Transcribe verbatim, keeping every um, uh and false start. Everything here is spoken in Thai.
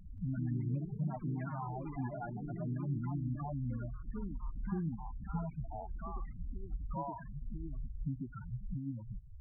มันไม่ได้ขนาดนี้เราอะไรมันเป็นน้ำน้ำน้ำเลยซึ่งซึ่งถ้าออกก็ก็ที่ที่ที่ที่